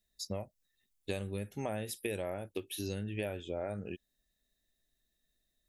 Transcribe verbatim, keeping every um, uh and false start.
Senão, já não aguento mais esperar, tô precisando de viajar.